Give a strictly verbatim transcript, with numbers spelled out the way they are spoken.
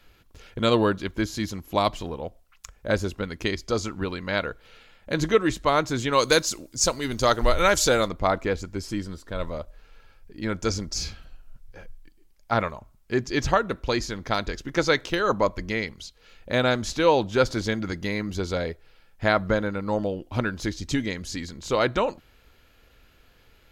In other words, if this season flops a little, as has been the case, does it really matter? And it's a good response. Is, you know, that's something we've been talking about. And I've said on the podcast that this season is kind of a, you know, it doesn't, I don't know. It's it's hard to place it in context because I care about the games. And I'm still just as into the games as I have been in a normal one hundred sixty-two game season. So I don't